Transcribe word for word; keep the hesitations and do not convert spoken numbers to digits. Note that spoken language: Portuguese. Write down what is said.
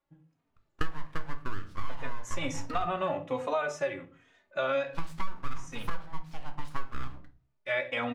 Sim, sim. Não, não, não. Estou a falar a sério. Uh, sim. É, é um